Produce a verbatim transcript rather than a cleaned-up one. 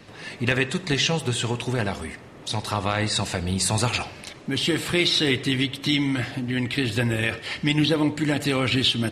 Il avait toutes les chances de se retrouver à la rue, sans travail, sans famille, sans argent. Monsieur Friss a été victime d'une crise de nerfs, mais nous avons pu l'interroger ce matin.